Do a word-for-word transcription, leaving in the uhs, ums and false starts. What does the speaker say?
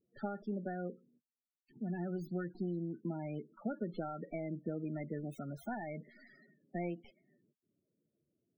talking about when I was working my corporate job and building my business on the side, like,